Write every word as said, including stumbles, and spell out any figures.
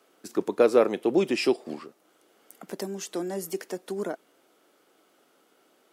по казарме, то будет еще хуже. Потому что у нас диктатура.